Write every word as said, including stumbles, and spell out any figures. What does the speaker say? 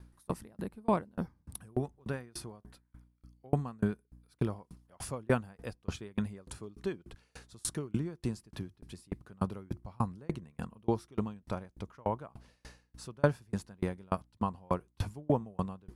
Så Fredrik, hur var det nu? Jo, och det är ju så att om man nu skulle ha, ja, följa den här ettårsregeln helt fullt ut, så skulle ju ett institut i princip kunna dra ut på handläggningen, och då skulle man ju inte ha rätt att klaga. Så därför finns det en regel att man har två månader